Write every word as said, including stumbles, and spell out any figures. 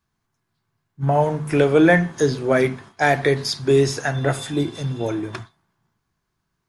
Mount Cleveland is wide at its base and roughly in volume.